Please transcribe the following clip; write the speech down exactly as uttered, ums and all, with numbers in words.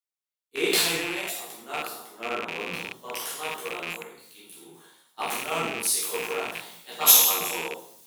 এই ঠাইবোৰে আপোনাক আপোনাৰ লগত তৎক্ষণাত প্ৰদান কৰে, কিন্তু আপোনাৰ মন চেকৰ পৰা এটা সকাহ হ'ব।